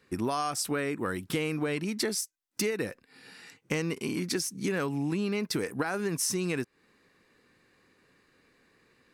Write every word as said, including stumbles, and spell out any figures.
he lost weight, where he gained weight. He just did it. And you just, you know, lean into it rather than seeing it as